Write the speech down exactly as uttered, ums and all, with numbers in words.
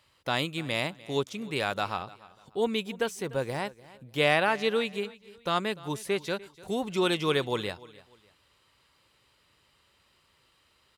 ताईं गी में कोचिंग देआ दा हा, ओह् मिगी दस्से बगैर गैरहाजर होई गे तां में गुस्से च खूब जोरें-जोरें बोल्लेआ।